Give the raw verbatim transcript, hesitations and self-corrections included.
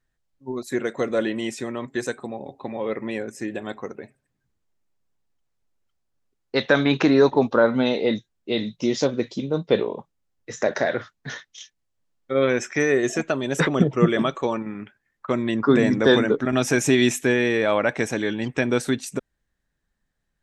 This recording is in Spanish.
Uh, sí recuerdo al inicio, uno empieza como, como dormido, sí, ya me acordé. He también querido comprarme el, el Tears of the Kingdom, pero está caro Oh, es que ese también es como el problema con, con con Nintendo. Por Nintendo. ejemplo, no sé si viste ahora que salió el Nintendo Switch dos.